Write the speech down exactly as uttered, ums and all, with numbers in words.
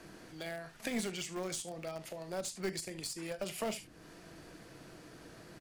there. Things are just really slowing down for him. That's the biggest thing you see. As a freshman,